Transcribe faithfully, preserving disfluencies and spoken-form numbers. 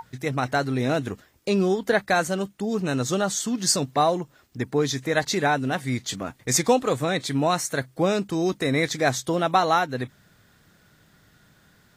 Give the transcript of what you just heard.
de ter matado Leandro em outra casa noturna na zona sul de São Paulo, depois de ter atirado na vítima. Esse comprovante mostra quanto o tenente gastou na balada.